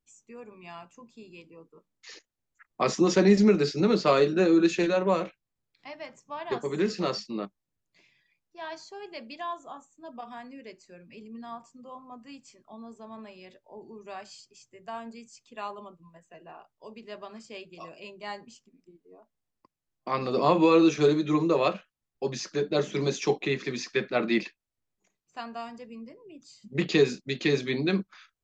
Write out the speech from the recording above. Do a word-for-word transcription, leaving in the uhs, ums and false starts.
istiyorum ya. Çok iyi geliyordu. Aslında sen İzmir'desin değil mi? Sahilde öyle şeyler var. Evet, var Yapabilirsin aslında. aslında. Ya şöyle biraz aslında bahane üretiyorum. Elimin altında olmadığı için ona zaman ayır, o uğraş. İşte daha önce hiç kiralamadım mesela. O bile bana şey geliyor, engelmiş gibi geliyor. Anladım. Ama bu arada şöyle bir durum da var. O bisikletler sürmesi çok keyifli bisikletler değil. Sen daha önce bindin mi hiç? Bir kez bir kez bindim.